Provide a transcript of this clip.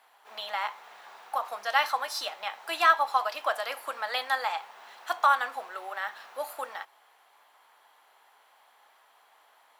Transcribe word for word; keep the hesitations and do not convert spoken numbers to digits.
นี้แหละกว่าผมจะได้เขามาเขียนเนี่ยก็ยากพอๆกับที่กว่าจะได้คุณมาเล่นนั่นแหละถ้าตอนนั้นผมรู้นะว่าคุณอะ